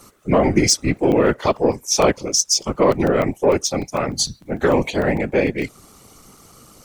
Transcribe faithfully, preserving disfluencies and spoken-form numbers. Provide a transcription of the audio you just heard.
Among these people were a couple of cyclists, a gardener employed sometimes, and a girl carrying a baby.